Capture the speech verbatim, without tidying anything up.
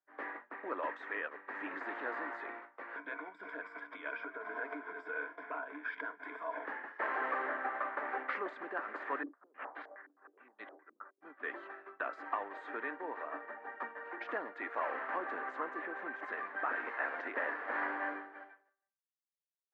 Urlaubsfähren, wie sicher sind Sie? Der große Test, die erschütternden Ergebnisse bei Stern T V. Schluss mit der Angst vor dem Methode möglich. Das Aus für den Bohrer. Stern T V, heute zwanzig Uhr fünfzehn bei R T L.